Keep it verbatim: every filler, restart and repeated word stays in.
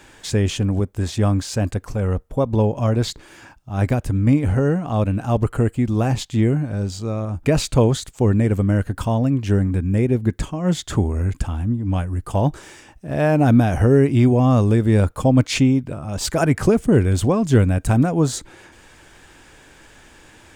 conversation with this young Santa Clara Pueblo artist. I got to meet her out in Albuquerque last year as a guest host for Native America Calling during the Native Guitars Tour time, you might recall. And I met her, Iwa, Olivia Comachid, uh, Scotty Clifford as well during that time. That was